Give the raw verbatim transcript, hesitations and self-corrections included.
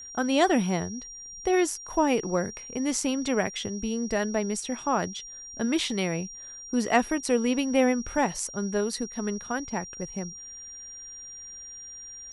On the other hand, there is quiet work in the same direction being done by Mister Hodge, a missionary, whose efforts are leaving their impress on those who come in contact with him.